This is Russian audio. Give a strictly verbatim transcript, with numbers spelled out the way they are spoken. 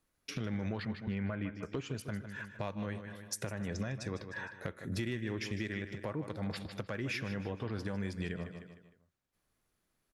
точно ли мы можем к ней молиться, точно ли с нами по одной стороне. Знаете, вот как деревья очень верили топору, потому что топорище у него было тоже сделано из дерева.